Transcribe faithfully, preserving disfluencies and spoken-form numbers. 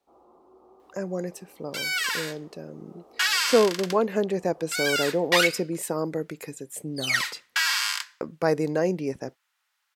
I want it to flow. And um, so the one hundredth episode, I don't want it to be somber because it's not. By the ninetieth episode,